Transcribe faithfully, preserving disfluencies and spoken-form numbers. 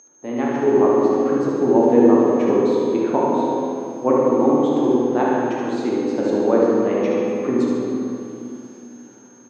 Their natural love is the principle of their love of choice, because what belongs to that which proceeds has always the nature of principle.